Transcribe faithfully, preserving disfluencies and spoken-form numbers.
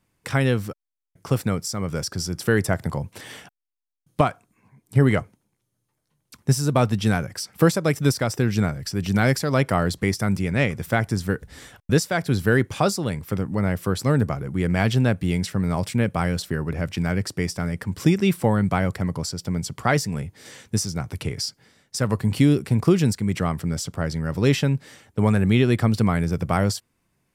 kind of cliff notes some of this because it's very technical. But here we go. This is about the genetics. First, I'd like to discuss their genetics. The genetics are like ours based on D N A. The fact is, very, this fact was very puzzling for the, when I first learned about it. We imagined that beings from an alternate biosphere would have genetics based on a completely foreign biochemical system, and surprisingly, this is not the case. Several concu- conclusions can be drawn from this surprising revelation. The one that immediately comes to mind is that the biosphere